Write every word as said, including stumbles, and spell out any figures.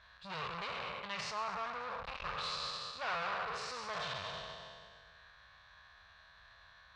Yeah, and I saw a bundle of papers. Yeah, it's a legend.